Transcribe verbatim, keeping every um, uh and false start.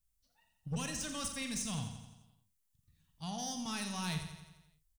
What is their most famous song? All My Life.